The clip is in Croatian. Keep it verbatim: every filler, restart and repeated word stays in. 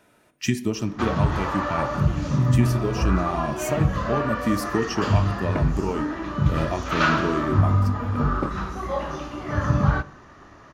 Čim si došao na auto I Q partner, čim si došao na sajt, odmah ti je iskočio aktualan broj, aktualan broj magazina.